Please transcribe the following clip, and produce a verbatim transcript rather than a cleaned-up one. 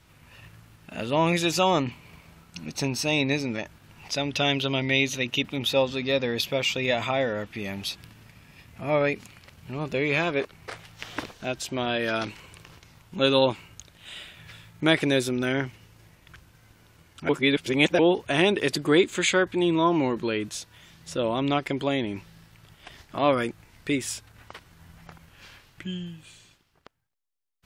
As long as it's on. It's insane, isn't it? Sometimes I'm amazed they keep themselves together, especially at higher R P Ms. Alright, well, there you have it. That's my uh, little mechanism there. And it's great for sharpening lawnmower blades, so I'm not complaining. Alright, peace. Peace.